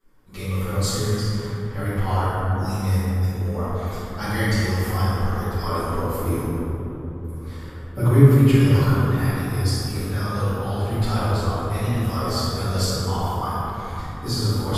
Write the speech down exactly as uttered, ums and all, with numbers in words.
Game of Thrones series, Harry Potter, Lean In, and more. I guarantee you'll find the perfect audiobook for you. A great feature that'll come in handy is you can download all three titles on any device and listen offline. This is of course